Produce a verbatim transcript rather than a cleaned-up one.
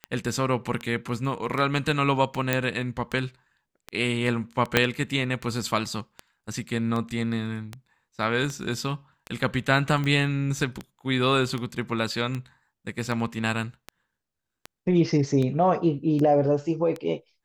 el tesoro, porque pues no, realmente no lo va a poner en papel. Y el papel que tiene pues es falso. Así que no tienen, ¿sabes? Eso. El capitán también se cuidó de su tripulación de que se amotinaran. Sí, sí, sí, no, y, y la verdad sí fue que